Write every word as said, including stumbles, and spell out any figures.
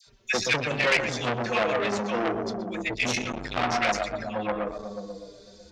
The secondary color is gold with additional contrasting color.